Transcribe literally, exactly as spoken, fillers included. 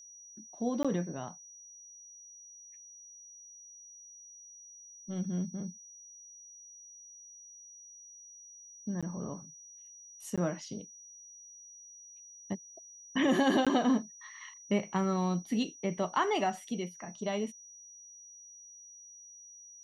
行動力が。うんうんうん。なるほど。素晴らしい。で、あの、次、えっと、雨が好きですか嫌いですか？